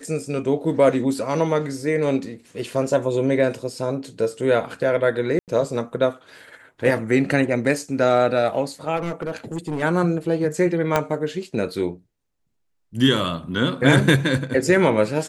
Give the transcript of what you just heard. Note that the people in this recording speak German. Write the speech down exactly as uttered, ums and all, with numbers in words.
letztens eine Doku über die U S A nochmal gesehen und ich, ich fand es einfach so mega interessant, dass du ja acht Jahre da gelebt hast und habe gedacht, ja, wen kann ich am besten da, da ausfragen? Habe gedacht, ruf ich den Jan an, vielleicht erzählt er mir mal ein paar Geschichten dazu. Ja, ne? Ja? Erzähl mal, was hast